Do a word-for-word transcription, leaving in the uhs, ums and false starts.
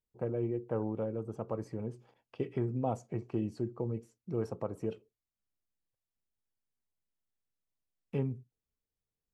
de la dictadura de las desapariciones, que es más, el que hizo el cómics lo desaparecieron. En,